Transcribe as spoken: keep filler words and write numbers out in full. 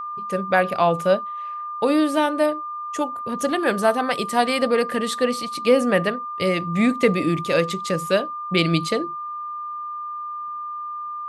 gittim. Belki altı. O yüzden de çok hatırlamıyorum. Zaten ben İtalya'yı da böyle karış karış hiç gezmedim. Ee, büyük de bir ülke açıkçası benim için.